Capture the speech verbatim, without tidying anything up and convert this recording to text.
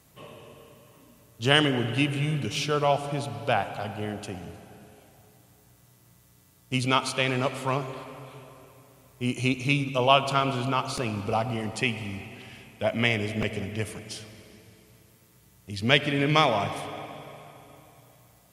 Jeremy would give you the shirt off his back, I guarantee you. He's not standing up front. He, he, he a lot of times is not seen, but I guarantee you that man is making a difference. He's making it in my life.